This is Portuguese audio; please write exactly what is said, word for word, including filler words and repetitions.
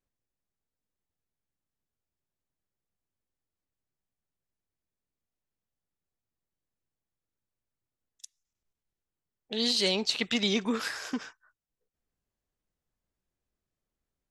Gente, que perigo.